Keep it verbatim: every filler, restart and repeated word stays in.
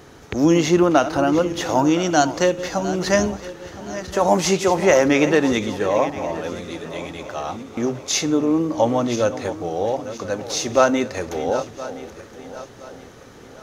운시로 나타난 건 정인이 나한테 평생 조금씩 조금씩 애매게 되는 얘기죠. 어, 애매게 되는 얘기니까. 육친으로는 어머니가 되고, 그 다음에 집안이 되고,